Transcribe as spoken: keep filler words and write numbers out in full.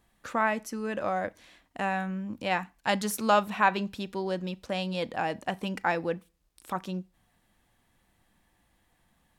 cry to it, or um, yeah, I just love having people with me playing it. I I think I would fucking